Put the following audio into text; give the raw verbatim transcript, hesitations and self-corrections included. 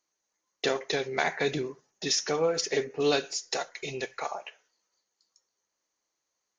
Doctor McAdoo discovers a bullet stuck in the car.